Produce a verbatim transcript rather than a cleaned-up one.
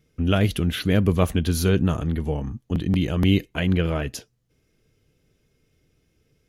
leicht und schwer bewaffnete Söldner angeworben und in die Armee eingereiht.